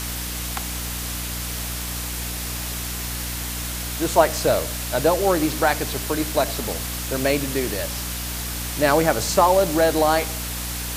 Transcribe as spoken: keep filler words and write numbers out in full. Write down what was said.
Just like so. Now don't worry, these brackets are pretty flexible. They're made to do this. Now we have a solid red light